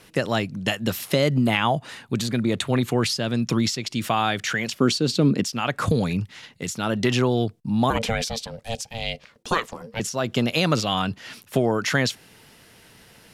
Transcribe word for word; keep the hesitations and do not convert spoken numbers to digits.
that like that the FedNow, which is going to be a twenty-four seven, three sixty-five transfer system, it's not a coin. It's not a digital monetary system. It's a platform. It's like an Amazon for transfer.